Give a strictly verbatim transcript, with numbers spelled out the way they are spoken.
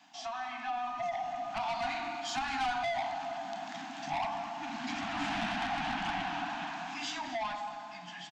Say no more. Know what I mean? Say no more. What? Is your wife interested?